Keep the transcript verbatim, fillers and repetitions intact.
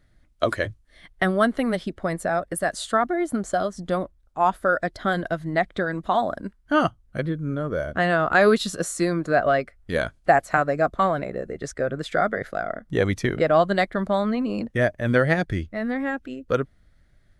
Okay. And one thing that he points out is that strawberries themselves don't offer a ton of nectar and pollen. Huh. I didn't know that. I know. I always just assumed that, like, yeah, that's how they got pollinated. They just go to the strawberry flower. Yeah, me too. Get all the nectar and pollen they need. Yeah, and they're happy. And they're happy. But